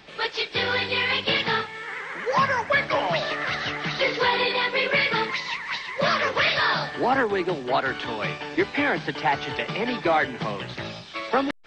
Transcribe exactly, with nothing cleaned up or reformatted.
What you doing here a giggle? Water wiggle! You're sweating every wriggle. Water wiggle! Water Wiggle water toy. Your parents attach it to any garden hose. From